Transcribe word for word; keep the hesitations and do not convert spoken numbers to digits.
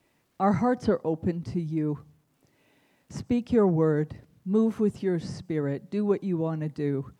Our hearts are open to you. Speak your word. Move with your spirit. Do what you want to do.